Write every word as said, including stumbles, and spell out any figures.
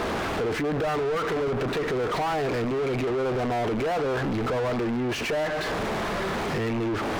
But if you're done working with a particular client and you want to get rid of them altogether, you go under use checked, and you